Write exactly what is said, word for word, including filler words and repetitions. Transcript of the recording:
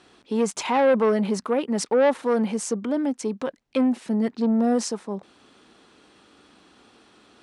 He is terrible in his greatness, awful in his sublimity, but infinitely merciful.